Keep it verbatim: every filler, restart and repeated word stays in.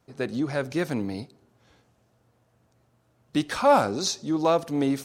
that you have given me, because you loved me